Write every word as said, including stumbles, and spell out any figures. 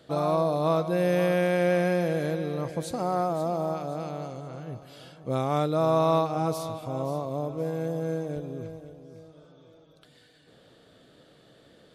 الحسين وعلى أصحاب